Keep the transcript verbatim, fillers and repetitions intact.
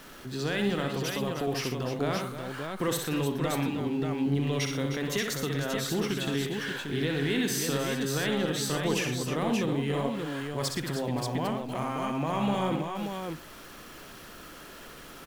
дизайнера, о том, что она по уши в долгах. Просто ну, дам, дам немножко контекста для слушателей. Елена Велес – дизайнер с рабочим бэкграундом. Ее воспитывала мама, а мама...